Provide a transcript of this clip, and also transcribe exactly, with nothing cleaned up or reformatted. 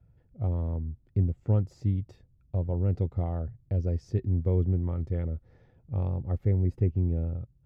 um, in the front seat of a rental car as I sit in Bozeman, Montana. Um, our family's taking a